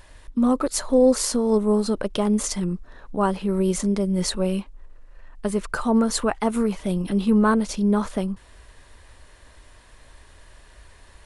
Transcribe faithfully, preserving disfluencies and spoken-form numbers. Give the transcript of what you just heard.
Margaret's whole soul rose up against him while he reasoned in this way, as if commerce were everything and humanity nothing.